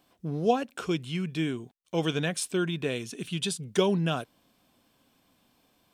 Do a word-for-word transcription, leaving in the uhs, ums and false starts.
What could you do over the next thirty days if you just go nuts?